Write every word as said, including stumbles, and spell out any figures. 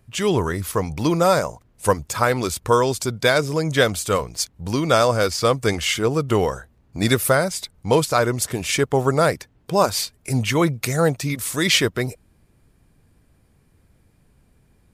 Jewelry from Blue Nile. From timeless pearls to dazzling gemstones, Blue Nile has something she'll adore. Need it fast? Most items can ship overnight. Plus, enjoy guaranteed free shipping